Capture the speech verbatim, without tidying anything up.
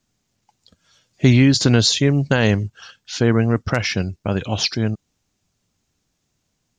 He used an assumed name, fearing repression by the Austrian.